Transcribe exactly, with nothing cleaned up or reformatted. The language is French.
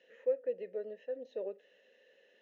fois que des bonnes femmes se retrouvent.